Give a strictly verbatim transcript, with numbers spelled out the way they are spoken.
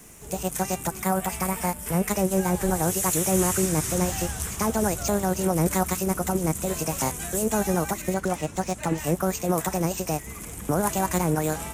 でヘッドセット使おうとしたらさ、なんか電源ランプの表示が充電マークになってないし、スタンドの液晶表示もなんかおかしなことになってるしでさ、Windows の音出力をヘッドセットに変更しても音出ないしで、もうわけわからんのよ。